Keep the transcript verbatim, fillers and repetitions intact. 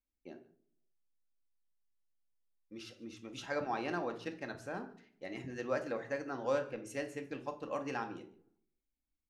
يعني مش مش مفيش حاجه معينه، هو الشركه نفسها. يعني احنا دلوقتي لو احتاجنا نغير كمثال سلك الخط الارضي العميق،